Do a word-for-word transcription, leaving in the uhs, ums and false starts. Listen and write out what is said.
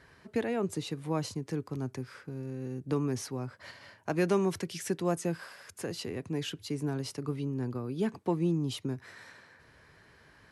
opierający się właśnie tylko na tych y, domysłach. A wiadomo, w takich sytuacjach chce się jak najszybciej znaleźć tego winnego. Jak powinniśmy